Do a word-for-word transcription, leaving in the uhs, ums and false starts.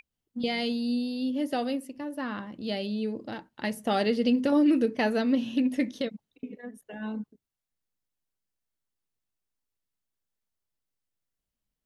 E aí resolvem se casar. E aí o- a, a história gira em torno do casamento, que é muito engraçado.